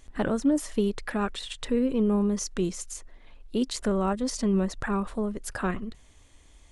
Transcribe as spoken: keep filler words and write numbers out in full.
At Ozma's feet crouched two enormous beasts, each the largest and most powerful of its kind.